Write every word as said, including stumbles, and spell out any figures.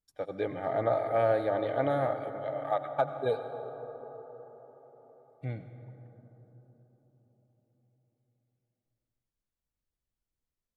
استخدمها أنا آآ يعني أنا على حد إمم.